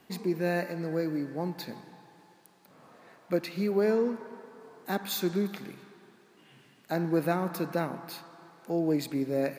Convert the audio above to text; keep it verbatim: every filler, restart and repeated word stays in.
be there in the way we want him. But he will absolutely and without a doubt always be there